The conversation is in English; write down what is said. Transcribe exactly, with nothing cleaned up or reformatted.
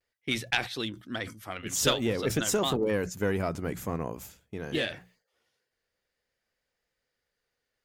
he's actually making fun of himself. So, yeah, so if it's no self-aware, fun. It's very hard to make fun of. You know. Yeah.